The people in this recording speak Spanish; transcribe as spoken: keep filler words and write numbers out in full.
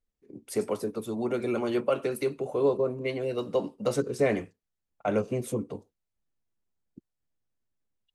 cien por ciento seguro que la mayor parte del tiempo juego con niños de do- do- doce, trece años, a los que insulto.